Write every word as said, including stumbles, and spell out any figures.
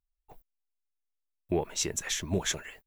我们现在是陌生人，